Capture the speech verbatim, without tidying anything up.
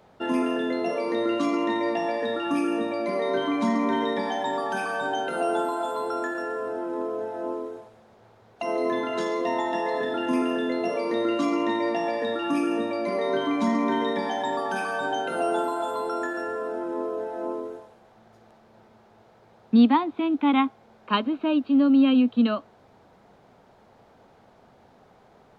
にばん線から上総一宮行きの